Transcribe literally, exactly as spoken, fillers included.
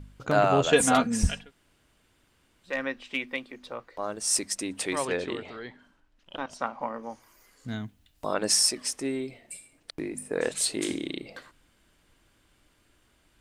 Welcome uh, to Bullshit Mountain. Damage do you think you took? Minus sixty, two thirty. Probably two or three. That's not horrible. No. Minus sixty, two thirty.